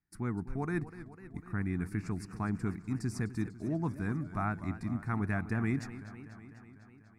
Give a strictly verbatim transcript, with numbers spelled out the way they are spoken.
As were reported, Ukrainian officials claim to have intercepted all of them, but it didn't come without damage.